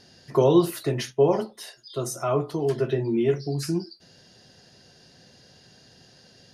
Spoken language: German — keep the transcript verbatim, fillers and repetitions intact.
Golf den Sport, das Auto oder den Meerbusen?